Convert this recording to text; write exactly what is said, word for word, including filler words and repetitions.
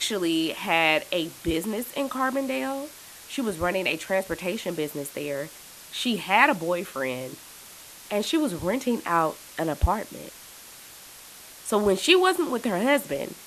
actually had a business in Carbondale. She was running a transportation business there. She had a boyfriend, and she was renting out an apartment. So when she wasn't with her husband,